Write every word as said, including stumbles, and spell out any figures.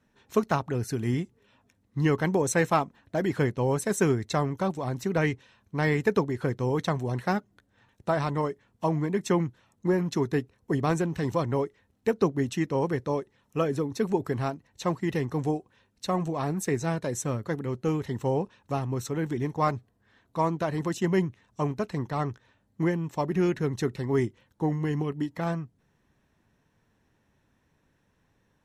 phức tạp được xử lý. Nhiều cán bộ sai phạm đã bị khởi tố xét xử trong các vụ án trước đây, nay tiếp tục bị khởi tố trong vụ án khác. Tại Hà Nội, ông Nguyễn Đức Trung, nguyên Chủ tịch Ủy ban nhân dân thành phố Hà Nội, tiếp tục bị truy tố về tội lợi dụng chức vụ quyền hạn trong khi thi hành công vụ trong vụ án xảy ra tại Sở Kế hoạch và Đầu tư thành phố và một số đơn vị liên quan. Còn tại thành phố Hồ Chí Minh, ông Tất Thành Cang, nguyên Phó Bí thư Thường trực Thành ủy cùng mười một bị can